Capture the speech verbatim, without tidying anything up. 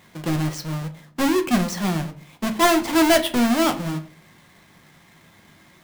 again I swore, when he comes home, and finds how much we want one.